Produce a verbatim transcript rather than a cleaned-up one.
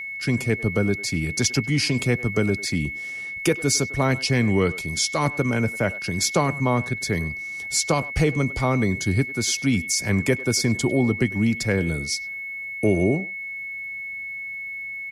capability, a distribution capability, get the supply chain working, start the manufacturing, start marketing, start pavement pounding to hit the streets and get this into all the big retailers. Or